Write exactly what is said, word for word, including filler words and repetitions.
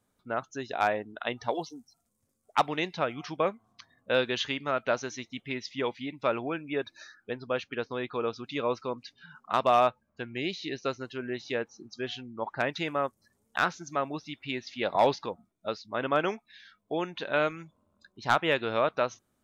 fünfundachtzig, ein tausend Abonnenter YouTuber, äh, geschrieben hat, dass er sich die P S vier auf jeden Fall holen wird, wenn zum Beispiel das neue Call of Duty rauskommt. Aber für mich ist das natürlich jetzt inzwischen noch kein Thema. Erstens mal muss die P S vier rauskommen. Das ist meine Meinung. Und ähm, ich habe ja gehört, dass